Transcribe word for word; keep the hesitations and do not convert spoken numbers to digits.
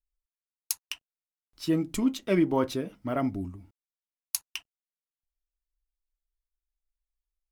Chieng' tuch ewi boche marambulu.